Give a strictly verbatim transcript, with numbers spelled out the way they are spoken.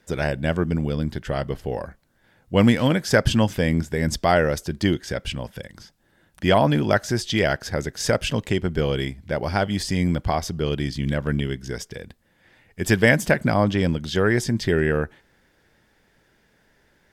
that I had never been willing to try before. When we own exceptional things, they inspire us to do exceptional things. The all-new Lexus G X has exceptional capability that will have you seeing the possibilities you never knew existed. Its advanced technology and luxurious interior